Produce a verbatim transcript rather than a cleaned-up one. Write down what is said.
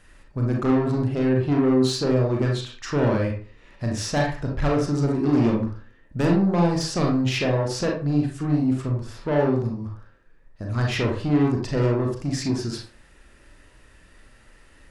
when the golden-haired heroes sail against Troy, and sack the palaces of Ilium, then my son shall set me free from thraldom, and I shall hear the tale of Theseus's